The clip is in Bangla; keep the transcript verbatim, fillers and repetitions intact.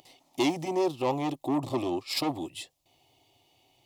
এই দিনের রঙের কোড হলো সবুজ।